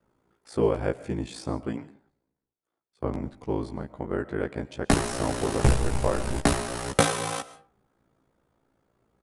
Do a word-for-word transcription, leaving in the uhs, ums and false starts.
So I have finished sampling. So I'm going to close my converter. I can check the samples I have recorded.